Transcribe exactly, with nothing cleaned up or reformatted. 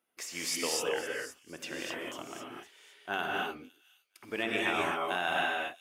because you stole their material. Um, but anyhow, uh,